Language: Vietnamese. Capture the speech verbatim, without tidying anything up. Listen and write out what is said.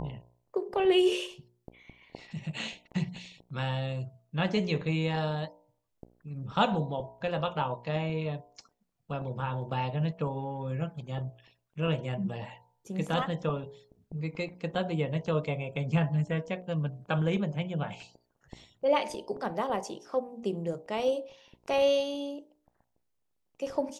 Cũng có lý. Mà nói chứ nhiều khi ờ, hết mùng một cái là bắt đầu cái ờ, qua mùng hai mùng ba cái nó trôi rất là nhanh, rất là nhanh. Và Chính cái Tết xác. nó trôi, cái cái cái Tết bây giờ nó trôi càng ngày càng nhanh. Nên sao chắc là mình tâm lý mình thấy như vậy. Với lại chị cũng cảm giác là chị không tìm được cái cái cái không